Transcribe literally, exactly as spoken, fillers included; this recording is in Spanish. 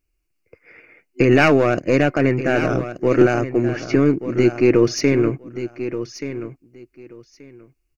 El agua era calentada por la combustión de queroseno.